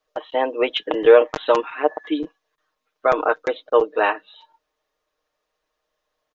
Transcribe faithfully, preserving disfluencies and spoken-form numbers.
a sandwich and drank some hot tea from a crystal glass.